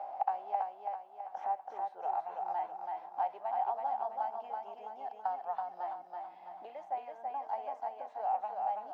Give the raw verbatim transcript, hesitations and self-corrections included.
ayat satu surah Ar-Rahman, ha, di mana Allah memanggil dirinya Ar-Rahman. Bila saya renung ayat satu surah Ar-Rahman ni,